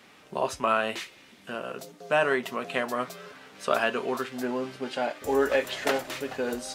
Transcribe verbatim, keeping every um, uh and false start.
lost my uh, battery to my camera, so I had to order some new ones, which I ordered extra because